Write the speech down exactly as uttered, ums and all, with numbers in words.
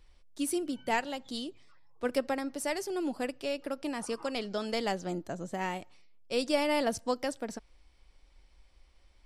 quise invitarla aquí porque para empezar es una mujer que creo que nació con el don de las ventas. O sea, ella era de las pocas personas